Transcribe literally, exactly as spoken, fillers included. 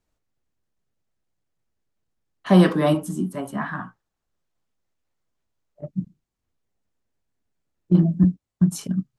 他也不愿意自己在家哈。嗯，很强。